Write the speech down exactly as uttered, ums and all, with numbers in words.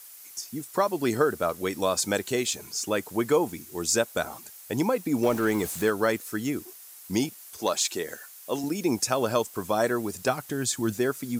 You've probably heard about weight loss medications like Wegovy or Zepbound, and you might be wondering if they're right for you. Meet PlushCare, a leading telehealth provider with doctors who are there for you